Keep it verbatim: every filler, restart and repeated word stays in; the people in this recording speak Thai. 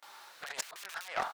ไม่ได้ซื้อให้เหรอ